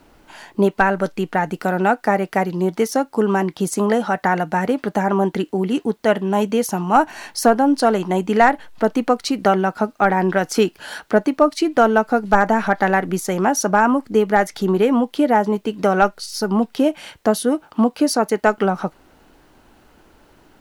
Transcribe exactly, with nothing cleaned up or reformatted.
नेपाल बत्ती प्राधिकरण कार्यकारी निर्देशक कुलमान घिसिङले हटाल बारे प्रधानमन्त्री ओली उत्तर नैदेसम्म सदन चलै नैदिलार प्रतिपक्षी दल लखक अडान रछिक प्रतिपक्षी दल लखक बाधा हटालार विषयमा सभामुख देवराज घिमिरे मुख्य राजनीतिक दलक मुख्य तसु मुख्य सचेतक लखक